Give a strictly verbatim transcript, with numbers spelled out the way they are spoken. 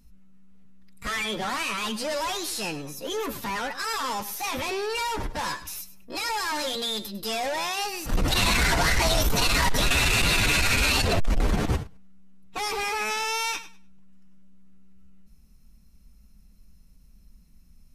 Congratulations! You found all seven notebooks! Now all you need to do is...